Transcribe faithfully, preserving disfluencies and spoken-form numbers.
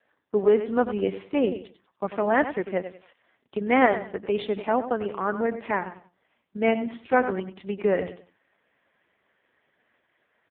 The wisdom of the estate, or philanthropists, demands that they should help on the onward path men struggling to be good.